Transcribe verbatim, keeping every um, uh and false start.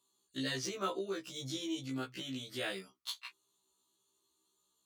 Lazima uwe kijijini Jumapili ijayo.